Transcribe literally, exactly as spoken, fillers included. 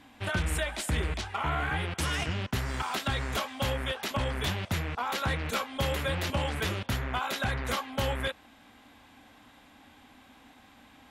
Not sexy, alright? I like to move it, move it. I like to move it, move it. I like to move it.